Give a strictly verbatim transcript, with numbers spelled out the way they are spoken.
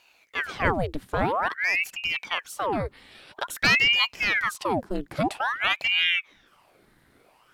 If her would define what it means to be a pop singer, expanding that campus to include country, rock, and